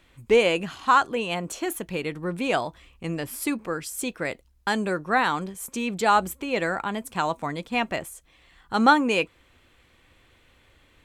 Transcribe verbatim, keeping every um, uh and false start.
big, hotly anticipated reveal in the super secret underground Steve Jobs Theater on its California campus. Among the